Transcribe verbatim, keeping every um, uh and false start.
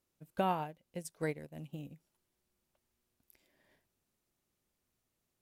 God is greater than he.